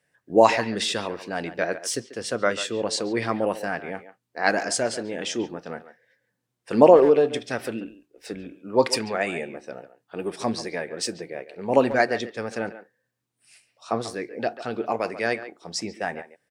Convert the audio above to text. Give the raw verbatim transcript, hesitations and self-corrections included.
واحد من الشهر الفلاني بعد ستة سبعة شهور أسويها مرة ثانية على أساس إني أشوف مثلا في المرة الأولى جبتها في ال... في الوقت المعين مثلا خلينا نقول في خمس دقائق ولا ست دقائق، المرة اللي بعدها جبتها مثلا خمس دقائق لا خلينا نقول أربع دقائق وخمسين ثانية.